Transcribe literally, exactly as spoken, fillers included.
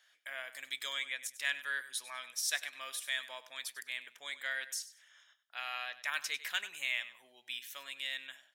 Uh, going to be going against Denver, who's allowing the second most fan ball points per game to point guards. Uh, Dante Cunningham, who will be filling in